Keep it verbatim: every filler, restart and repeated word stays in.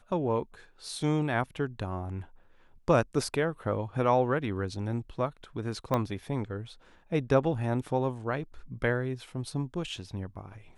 awoke soon after dawn, but the Scarecrow had already risen and plucked with his clumsy fingers a double handful of ripe berries from some bushes nearby.